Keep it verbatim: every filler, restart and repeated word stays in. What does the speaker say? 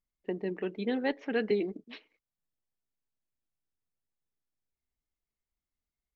Den, den Blondinenwitz oder den?